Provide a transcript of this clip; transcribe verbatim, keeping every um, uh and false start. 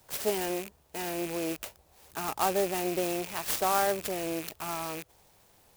thin and weak, uh, other than being half-starved and um,